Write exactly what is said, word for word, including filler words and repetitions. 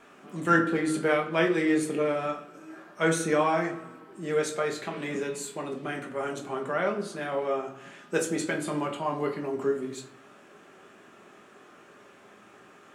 I'm very pleased about lately is that uh, O C I, U S-based company that's one of the main proponents behind Grails, now uh, lets me spend some of my time working on Groovies.